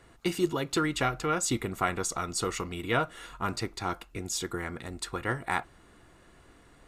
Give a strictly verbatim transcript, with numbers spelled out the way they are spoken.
If you'd like to reach out to us, you can find us on social media on TikTok, Instagram, and Twitter at